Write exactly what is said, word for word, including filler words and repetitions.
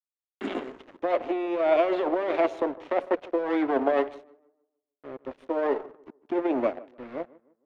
But he, uh, as it were, has some prefatory remarks uh, before giving that. You know?